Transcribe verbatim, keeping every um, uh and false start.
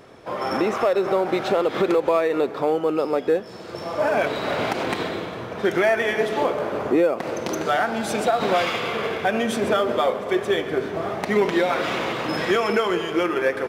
These fighters don't be trying to put nobody in a coma or nothing like that? Yeah. It's a gladiator sport. Yeah. Like, I knew since I was like, I knew since I was about fifteen, because you gonna be honest, you don't know when you're little that